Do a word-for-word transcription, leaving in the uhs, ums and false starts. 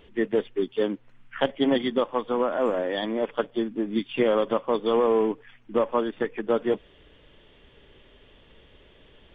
دەست بکەن خەرکی نەجی داخوازەوە ئەوە یعنی ئەف خەرکی دیکێرە داخوازەوە و داخوازی سەرکردات